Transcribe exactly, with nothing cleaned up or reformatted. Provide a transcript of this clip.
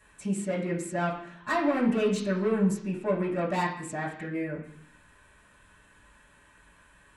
He said to himself, I will engage the rooms before we go back this afternoon.